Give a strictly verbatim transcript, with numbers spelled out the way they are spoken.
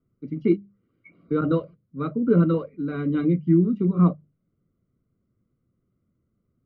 chính trị từ Hà Nội, và cũng từ Hà Nội là nhà nghiên cứu Trung Quốc học